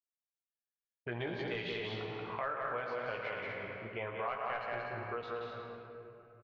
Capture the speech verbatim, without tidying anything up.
The news station Heart West Country began broadcasting from Bristol.